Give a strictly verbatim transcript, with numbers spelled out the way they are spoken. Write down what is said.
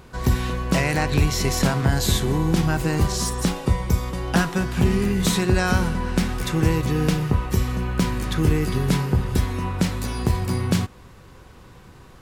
Elle a glissé sa main sous ma veste. Un peu plus, et là, tous les deux, tous les deux.